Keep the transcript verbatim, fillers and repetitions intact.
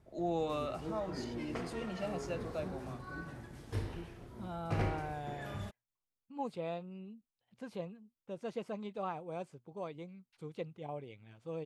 我好奇，所以你现在还是在做代工吗？呃，目前之前的这些生意都还维持，不过已经逐渐凋零了，所以